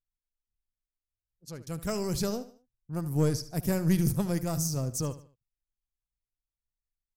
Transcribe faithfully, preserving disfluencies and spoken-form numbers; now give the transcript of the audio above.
Sorry, Giancarlo Rochella. Remember, boys, I can't read without my glasses on, so